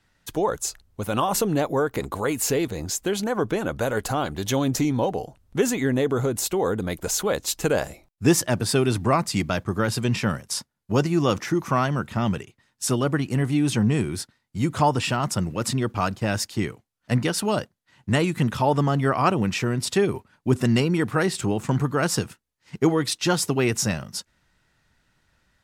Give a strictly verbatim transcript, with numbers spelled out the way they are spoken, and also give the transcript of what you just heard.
Sports. With an awesome network and great savings, there's never been a better time to join T-Mobile. Visit your neighborhood store to make the switch today. This episode is brought to you by Progressive Insurance. Whether you love true crime or comedy, celebrity interviews or news, you call the shots on what's in your podcast queue. And guess what? Now you can call them on your auto insurance too with the Name Your Price tool from Progressive. It works just the way it sounds.